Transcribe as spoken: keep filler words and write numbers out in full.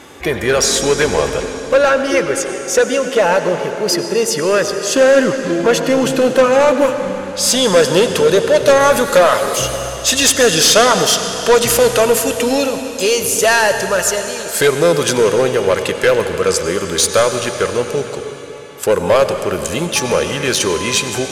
Atender a sua demanda. Olá, amigos. Sabiam que a água é um recurso precioso? Sério? Mas temos tanta água? Sim, mas nem toda é potável, Carlos. Se desperdiçarmos, pode faltar no futuro. Exato, Marcelinho. Fernando de Noronha é um arquipélago brasileiro do estado de Pernambuco, formado por vinte e uma ilhas de origem vulcânica.